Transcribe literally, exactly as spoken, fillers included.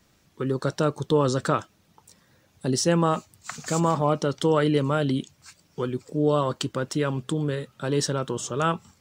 waliokataa kutoa zaka. Alisema kama hawatatoa ile mali walikuwa wakipatia Mtume alayhi salatu wasalam